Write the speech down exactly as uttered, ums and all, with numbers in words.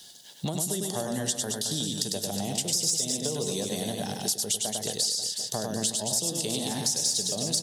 Monthly partners are key to the financial sustainability of Anabaptist Perspectives. Partners also gain access to bonus